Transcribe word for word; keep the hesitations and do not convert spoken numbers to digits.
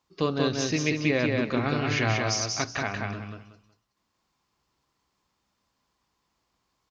Sto nel cimetière du Grand Jas a Cannes.